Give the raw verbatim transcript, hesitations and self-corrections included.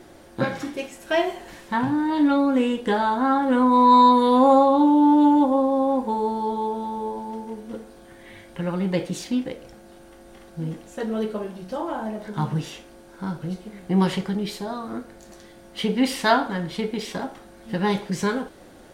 Un petit extrait. Allons les galons. Alors les bêtises suivaient. Oui. Ça demandait quand même du temps à la police. Ah oui, ah oui. Mais moi j'ai connu ça. Hein. J'ai vu ça même, j'ai vu ça. J'avais un cousin